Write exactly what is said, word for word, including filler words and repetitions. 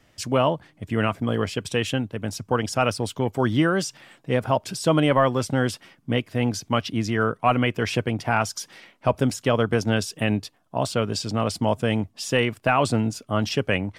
Well, if you're not familiar with ShipStation, they've been supporting Side Hustle School for years. They have helped so many of our listeners make things much easier, automate their shipping tasks, help them scale their business, and also, this is not a small thing, save thousands on shipping.